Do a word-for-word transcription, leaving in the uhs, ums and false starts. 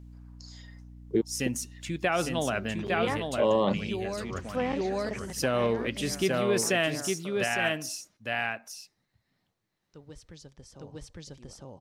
Since two thousand eleven, oh. So it just gives so you a sense. Gives you a that, sense that the whispers of the soul. The whispers of the soul.